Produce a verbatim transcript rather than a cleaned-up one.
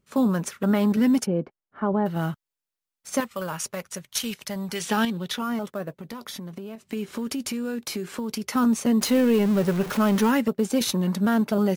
Performance remained limited, however. Several aspects of Chieftain design were trialed by the production of the F B forty-two oh two forty ton Centurion with a reclined driver position and mantel-less